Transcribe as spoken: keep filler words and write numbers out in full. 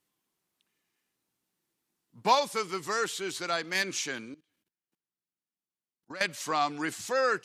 Both of the verses that I mentioned, read from, refer